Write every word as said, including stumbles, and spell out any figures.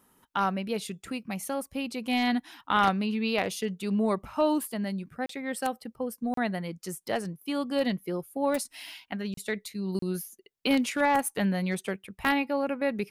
Uh, maybe I should tweak my sales page again. Um, maybe I should do more posts, and then you pressure yourself to post more, and then it just doesn't feel good and feel forced. And then you start to lose interest, and then you start to panic a little bit because